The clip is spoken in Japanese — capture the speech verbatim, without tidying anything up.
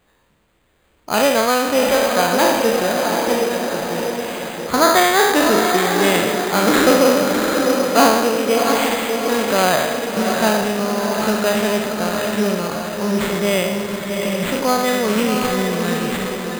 あれ、名前忘れちゃった。何曲？花垂れな曲っていうね、あの、番組で、なんか、感じの紹介されてたようなお店で、えー、そこはね、もう唯一無二の味